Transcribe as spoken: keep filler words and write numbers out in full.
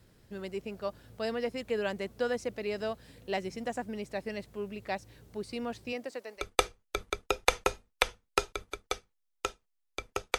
noventa y cinco, podemos decir que durante todo ese periodo las distintas administraciones públicas pusimos ciento setenta